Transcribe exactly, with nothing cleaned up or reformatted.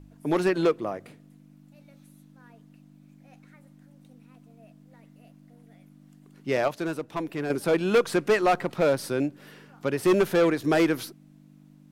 And what does it look like? It looks like it has a pumpkin head and it like it goes like. Yeah, often has a pumpkin head. So it looks a bit like a person, but it's in the field. It's made of